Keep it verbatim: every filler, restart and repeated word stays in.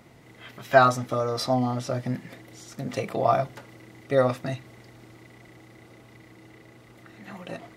have a thousand photos. Hold on a second. It's gonna take a while. Bear with me. I know it.